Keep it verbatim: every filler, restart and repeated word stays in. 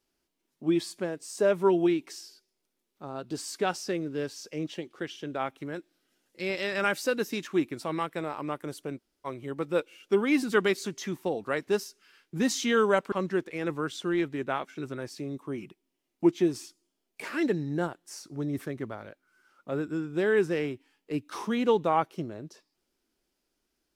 We've spent several weeks uh, discussing this ancient Christian document, and, and I've said this each week, and so I'm not gonna I'm not gonna spend long here. But the the reasons are basically twofold, right? This this year represents the hundredth anniversary of the adoption of the Nicene Creed, which is kind of nuts when you think about it. Uh, there is a a creedal document